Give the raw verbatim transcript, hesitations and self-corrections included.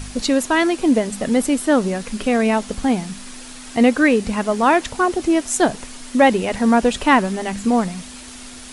but she was finally convinced that Missy Sylvia could carry out the plan, and agreed to have a large quantity of soot ready at her mother's cabin the next morning.